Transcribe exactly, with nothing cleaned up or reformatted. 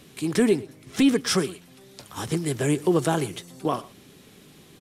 including Fever Tree. I think they're very overvalued. Well,